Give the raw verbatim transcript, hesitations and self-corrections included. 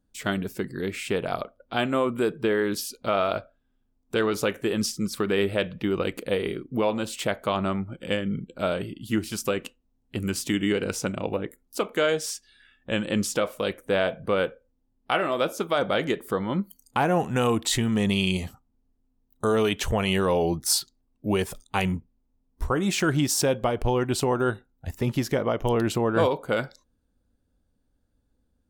trying to figure his shit out. I know that there's uh there was like the instance where they had to do like a wellness check on him, and uh he was just like in the studio at S N L like, what's up guys, and and stuff like that. But I don't know, that's the vibe I get from him. I don't know too many early twenty year olds with, I'm pretty sure he's said bipolar disorder. I think he's got bipolar disorder. Oh, okay.